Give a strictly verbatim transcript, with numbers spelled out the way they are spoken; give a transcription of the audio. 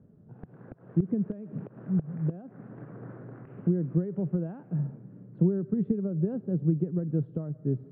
You can thank Beth. We are grateful for that. So we're appreciative of this as we get ready to start this